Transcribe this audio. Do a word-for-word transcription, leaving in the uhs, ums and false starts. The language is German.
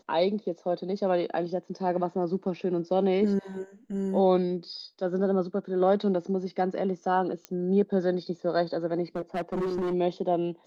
eigentlich jetzt heute nicht, aber die eigentlich letzten Tage war es immer super schön und sonnig. Mhm. Und da sind dann immer super viele Leute und das muss ich ganz ehrlich sagen, ist mir persönlich nicht so recht. Also wenn ich mal Zeit für mich nehmen möchte, dann